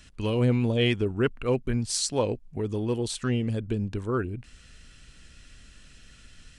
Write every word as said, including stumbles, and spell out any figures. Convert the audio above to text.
Below him lay the ripped open slope where the little stream had been diverted.